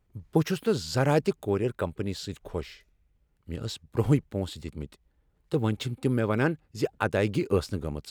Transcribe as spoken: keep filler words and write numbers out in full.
بہٕ چھس نہٕ ذرا تہ کورئیر کمپنی سۭتۍ خۄش۔ مےٚ ٲسۍ برونٛہٕے پونٛسہٕ دِتمتۍ، تہٕ وۄنۍ چھ تم مےٚ ونان ز ادایگی ٲس نہٕ گٔمٕژ۔